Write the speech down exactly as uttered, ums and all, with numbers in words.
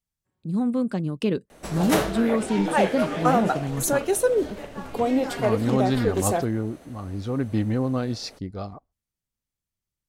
日本文化における間の重要性についての講演を行いました。日本人には間という、まあ、非常に微妙な意識が